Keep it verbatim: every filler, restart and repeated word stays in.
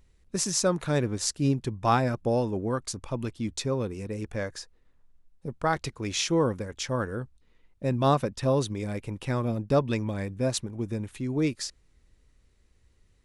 This is some kind of a scheme to buy up all the works of public utility at Apex. They're practically sure of their charter, and Moffat tells me I can count on doubling my investment within a few weeks.